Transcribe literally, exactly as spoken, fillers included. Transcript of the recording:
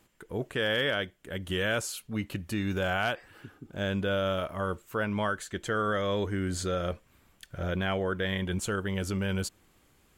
okay, I, I guess we could do that. And uh, our friend Mark Scaturo, who's uh, uh, now ordained and serving as a minister,